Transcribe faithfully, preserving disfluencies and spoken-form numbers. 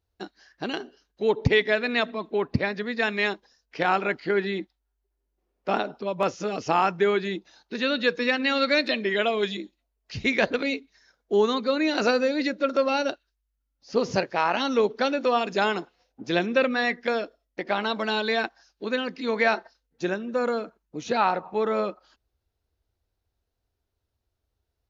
है ना। कोठे कह दें आप, कोठियां च भी जाने, ख्याल रखियो जी, तो बस साथ दिओ जी। तो जो जित जाने उदों कहते चंडीगढ़ आओ जी। की गल बई उदों क्यों नहीं आ सकते भी जितण तो बाद। सो सरकारां लोकां दे द्वार जाण। जलंधर मैं एक टिकाणा बना लिया, उहदे नाल की हो गया, जलंधर, हुशियारपुर,